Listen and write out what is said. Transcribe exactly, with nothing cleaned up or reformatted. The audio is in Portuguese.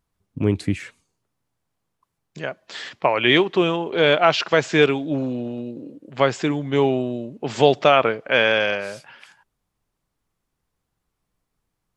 Muito fixe. Yeah. Pá, olha, eu tô, uh, acho que vai ser o vai ser o meu voltar uh,